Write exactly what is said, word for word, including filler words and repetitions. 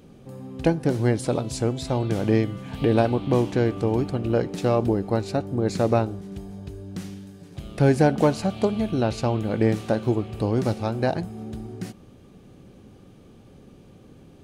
Trăng Thượng Huyền sẽ lặn sớm sau nửa đêm, để lại một bầu trời tối thuận lợi cho buổi quan sát mưa sa băng. Thời gian quan sát tốt nhất là sau nửa đêm tại khu vực tối và thoáng đãng.